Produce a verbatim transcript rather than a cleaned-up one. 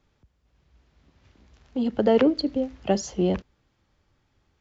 я подарю тебе рассвет